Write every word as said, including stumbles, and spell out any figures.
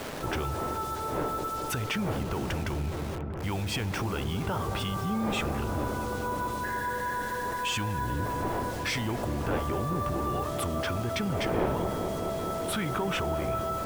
争。在这一斗争中，涌现出了一大批英雄人物。匈奴是由古代游牧部落组成的政治联盟，最高首领